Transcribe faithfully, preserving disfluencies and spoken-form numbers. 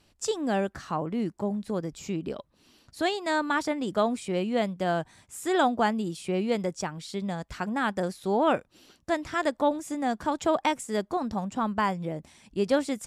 进而考虑工作的去留。所以呢，麻省理工学院的斯隆管理学院的讲师呢，唐纳德·索尔跟他的公司呢 Cultural X 的共同创办人，也就是